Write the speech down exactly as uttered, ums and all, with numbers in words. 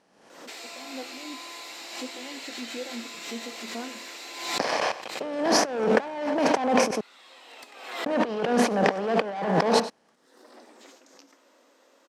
No sé, una vez me están exigiendo, me pidieron si me podía quedar dos